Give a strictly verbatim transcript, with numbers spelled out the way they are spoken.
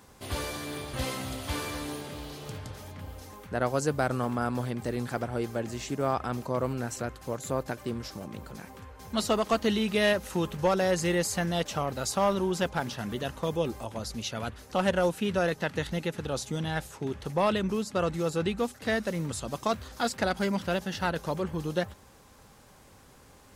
در آغاز برنامه مهمترین خبرهای ورزشی را همکارم نصرت پارسا تقدیم شما می کند. مسابقات لیگ فوتبال زیر سن چهارده سال روز پنجشنبه در کابل آغاز می شود. طاهر رؤوفی دایرکتور تکنیک فدراسیون فوتبال امروز به رادیو آزادی گفت که در این مسابقات از کلب‌های مختلف شهر کابل حدود